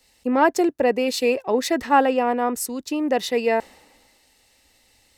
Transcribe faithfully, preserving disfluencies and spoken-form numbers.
हिमाचल् प्रदेशे औषधालयानां सूचीं दर्शय।